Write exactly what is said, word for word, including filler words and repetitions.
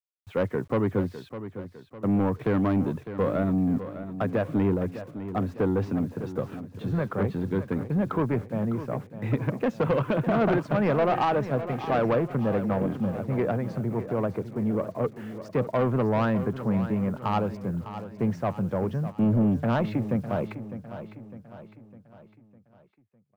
record, probably because I'm more clear-minded, but um, I definitely like I'm still listening to the stuff. Isn't that great? Which is a good thing. Isn't it cool to be a fan of yourself? I guess so. No, but it's funny. A lot of artists, I think, shy away from that acknowledgement. I think it, I think some people feel like it's when you o- step over the line between being an artist and being self-indulgent. Mm-hmm. And I actually think like.